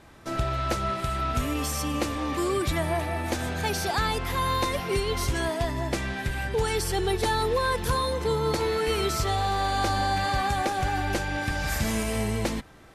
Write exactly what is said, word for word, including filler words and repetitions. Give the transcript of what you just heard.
于心不忍，还是爱太愚蠢？为什么让我痛不欲生？